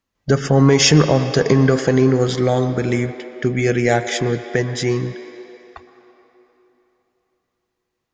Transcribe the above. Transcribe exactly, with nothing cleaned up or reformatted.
The formation of the indophenyl was long believed to be a reaction with benzene.